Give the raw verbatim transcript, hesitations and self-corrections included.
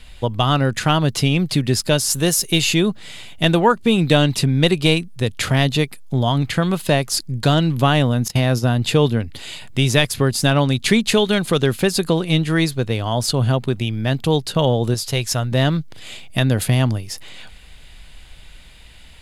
a Bonner trauma team to discuss this issue and the work being done to mitigate the tragic long-term effects gun violence has on children. These experts not only treat children for their physical injuries, but they also help with the mental toll this takes on them and their families.